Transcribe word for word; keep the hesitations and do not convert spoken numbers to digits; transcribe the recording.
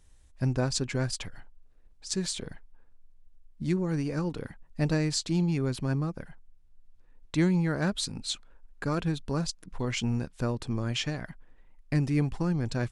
and thus addressed her. "Sister, you are the elder, and I esteem you as my mother. During your absence, God has blessed the portion that fell to my share, and the employment I